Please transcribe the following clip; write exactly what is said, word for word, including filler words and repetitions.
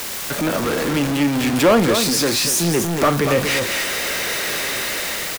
No, but I mean, you're enjoying this. She's, she's sitting there bumping it.